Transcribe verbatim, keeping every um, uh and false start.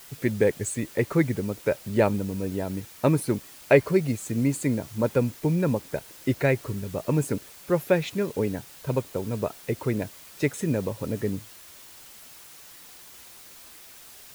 feedback asi ꯑꯩꯈꯣꯏꯒꯤꯗꯃꯛꯇ ꯌꯥꯝꯅ ꯃꯃꯜ ꯌꯥꯝꯃꯤ ꯑꯃꯁꯨꯡ ꯑꯩꯈꯣꯏꯒꯤ ꯁꯤꯟꯃꯤꯁꯤꯡꯅ ꯃꯇꯝ ꯄꯨꯝꯅꯃꯛꯇ ꯏꯀꯥꯏ ꯈꯨꯝꯅꯕ ꯑꯃꯁꯨꯡ ꯄ꯭ꯔꯣꯐꯦꯁꯅꯦꯜ ꯑꯣꯏꯅ ꯊꯕꯛ ꯇꯧꯅꯕ ꯑꯩꯈꯣꯏꯅ ꯆꯦꯛꯁꯤꯟꯅꯕ ꯍꯣꯠꯅꯒꯅꯤ꯫